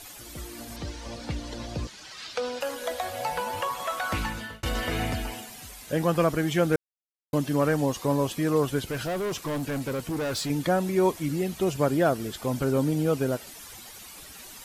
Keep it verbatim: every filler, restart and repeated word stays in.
En cuanto a la previsión de continuaremos con los cielos despejados, con temperaturas sin cambio y vientos variables, con predominio de la